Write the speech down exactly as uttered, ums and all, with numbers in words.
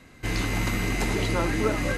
Está